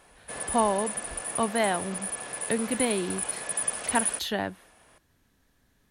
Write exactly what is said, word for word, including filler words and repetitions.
Pob o fewn yn gwneud cartref.